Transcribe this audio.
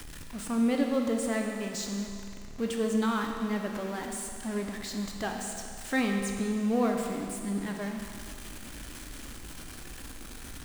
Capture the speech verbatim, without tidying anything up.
A formidable disaggregation, which was not, nevertheless, a reduction to dust, France being more France than ever.